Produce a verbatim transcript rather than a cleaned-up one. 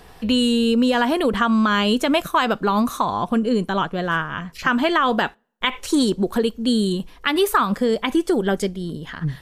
ดีมีอะไรให้หนูทำไหมจะไม่คอยแบบร้องขอคนอื่นตลอดเวลาทำให้เราแบบแอคทีฟบุคลิกดีอันที่สองคือ attitude เราจะดีค่ะ